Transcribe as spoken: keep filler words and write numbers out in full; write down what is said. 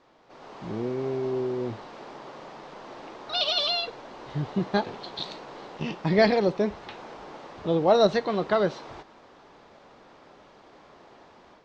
Uh. Agárralos, ten. Los guardas, eh, cuando acabes.